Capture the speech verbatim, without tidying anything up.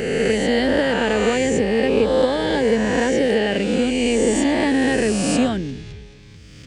presidente de Paraguay asegura que todas las democracias de la región necesitan una reunión